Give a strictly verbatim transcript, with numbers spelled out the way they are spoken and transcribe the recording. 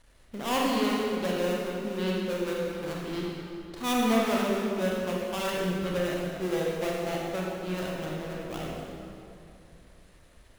And all the years together he made the lips happy. Tom never understood how fine and bitter and cruel was that first year of my mother's life.